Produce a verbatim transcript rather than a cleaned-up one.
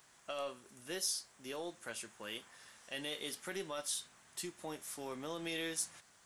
of this, the old pressure plate, and it is pretty much two point four millimeters.